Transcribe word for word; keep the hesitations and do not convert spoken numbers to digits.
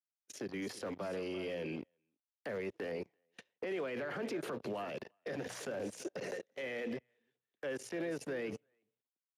seduce somebody and everything. Anyway, they're hunting for blood in a sense. And as soon as they